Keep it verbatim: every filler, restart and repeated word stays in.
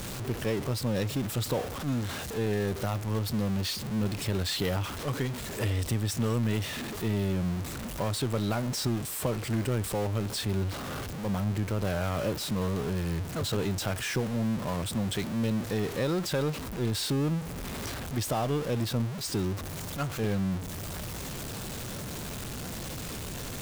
begreber, sådan noget, jeg ikke helt forstår. Mm. Øh, der er både sådan noget med noget, de kalder share. Okay. Øh, det er vist noget med øh, også, hvor lang tid folk lytter i forhold til, hvor mange lytter der er, og alt sådan noget. Øh, okay. Og så er der interaktion og sådan nogle ting. Men øh, alle tal øh, siden vi startede er ligesom steget. Okay. Øhm,